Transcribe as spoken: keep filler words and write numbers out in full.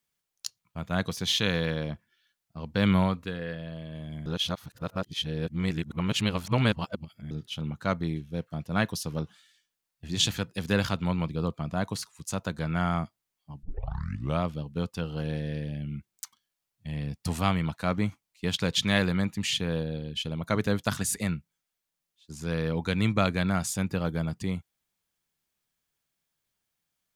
פנתנייקוס יש הרבה מאוד לשף, קצת שמילי, גם יש מרבנום של מכבי ופנתנייקוס, אבל יש הבדל אחד מאוד מאוד גדול. פנתנייקוס קבוצת הגנה והרבה יותר טובה ממכבי, כי יש לה את שני האלמנטים של המכבי תל אביב תכלס אין, שזה עוגנים בהגנה, סנטר הגנתי,